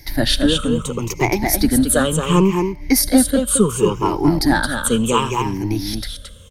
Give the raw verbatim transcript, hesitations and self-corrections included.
verstörend und beängstigend sein kann, ist er für Zuhörer unter achtzehn Jahren nicht